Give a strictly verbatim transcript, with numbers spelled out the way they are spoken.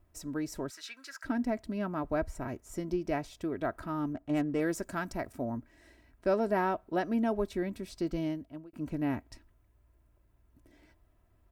some resources, you can just contact me on my website, cindy dash stewart dot com, and there's a contact form. Fill it out. Let me know what you're interested in, and we can connect.